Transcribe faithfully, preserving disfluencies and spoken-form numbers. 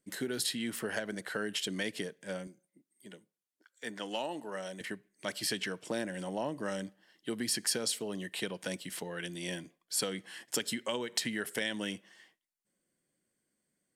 kudos to you for having the courage to make it. Um, you know, in the long run, if you're, like you said, you're a planner, in the long run, you'll be successful and your kid will thank you for it in the end. So it's like you owe it to your family